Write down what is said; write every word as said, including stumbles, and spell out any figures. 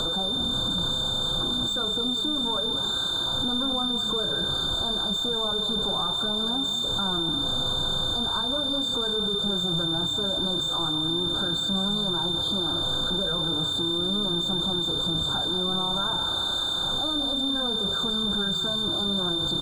Okay? So things to avoid. Number one is glitter. And I see a lot of people offering this. Um, and I don't use glitter because of the mess that it makes on me personally, and I can't get over the feeling, and sometimes it can cut you and all that. And if you're like a clean person and you like to